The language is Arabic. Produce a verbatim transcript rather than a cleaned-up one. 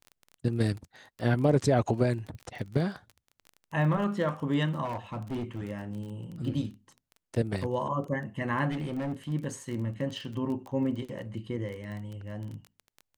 تمام. عمارة يعقوبان تحبها؟ عمارة يعقوبيان اه حبيته يعني مم. جديد. تمام. هو اه كان كان عادل إمام فيه، بس ما كانش دوره كوميدي قد كده يعني. كان